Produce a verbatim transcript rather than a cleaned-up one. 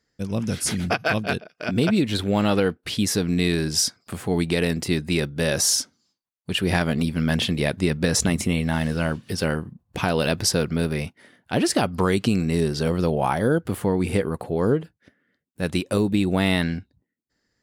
I love that scene. Loved it. Maybe just one other piece of news before we get into The Abyss, which we haven't even mentioned yet. The Abyss nineteen eighty-nine is our is our pilot episode movie. I just got breaking news over the wire before we hit record that the Obi-Wan